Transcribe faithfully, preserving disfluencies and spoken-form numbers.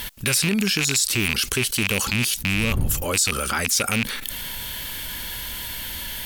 Das limbische System spricht jedoch nicht nur auf äußere Reize an,